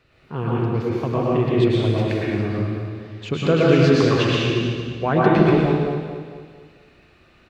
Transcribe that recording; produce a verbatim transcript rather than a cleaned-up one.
and with other areas of life coming up. So it does raise the question, why do people